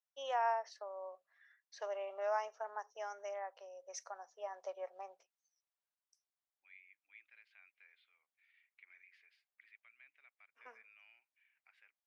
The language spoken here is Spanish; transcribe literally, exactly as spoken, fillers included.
días o sobre nueva información de la que desconocía anteriormente. Muy, muy interesante eso que me dices. Principalmente la parte de no hacer